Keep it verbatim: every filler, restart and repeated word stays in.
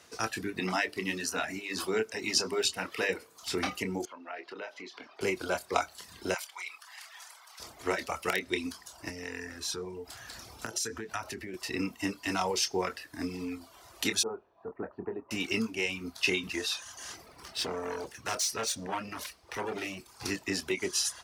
attribute, in my opinion, is that he is he is a versatile player. So he can move from right to left. He's played the left back, left wing, right back, right wing. Uh, so that's a good attribute in, in, in our squad, and gives us the flexibility in game changes. So that's that's one of probably his, his biggest